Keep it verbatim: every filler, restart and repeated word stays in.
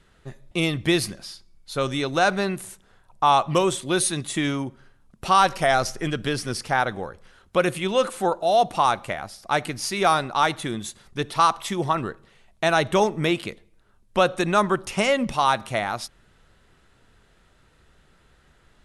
in business. So the eleventh uh, most listened to podcast in the business category. But if you look for all podcasts, I can see on iTunes the top two hundred, and I don't make it. But the number ten podcast